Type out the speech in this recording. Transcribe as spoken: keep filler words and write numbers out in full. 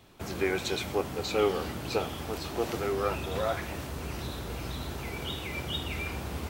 To do is just flip this over. So let's flip it over after the rack.